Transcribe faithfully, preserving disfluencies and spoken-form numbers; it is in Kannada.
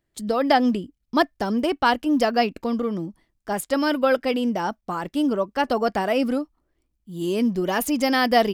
ಇಷ್ಟ್ ದೊಡ್ಡ್ ಅಂಗ್ಡಿ ಮತ್ ತಮ್ದೇ ಪಾರ್ಕಿಂಗ್ ಜಾಗಾ ಇಟ್ಕೊಂಡ್ರುನೂ ಕಸ್ಟಮರ್‌ಗೊಳ್ ಕಡಿಂದ ಪಾರ್ಕಿಂಗ್ ರೊಕ್ಕಾ ತೊಗೊತಾರ ಇವ್ರು? ಏನ್ ದುರಾಸಿ ಜನ ಅದಾರ್ರೀ!